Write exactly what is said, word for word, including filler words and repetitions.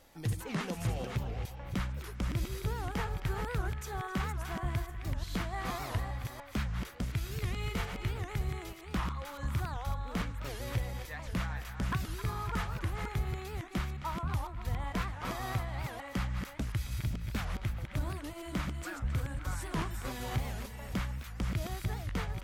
miss it no more. Remember the good times that we shared. I was always there. That's right. I know I did all that I had, but it just wasn't so fair.